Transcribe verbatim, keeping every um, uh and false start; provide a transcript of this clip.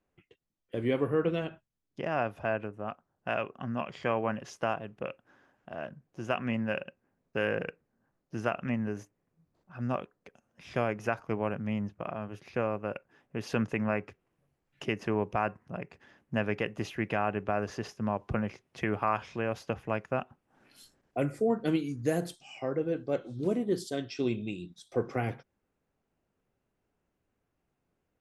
Have you ever heard of that? Yeah, I've heard of that. Uh, I'm not sure when it started, but uh, does that mean that the does that mean there's I'm not sure exactly what it means, but I was sure that it was something like kids who are bad, like never get disregarded by the system or punished too harshly or stuff like that. Unfortunately, I mean, that's part of it, but what it essentially means per practice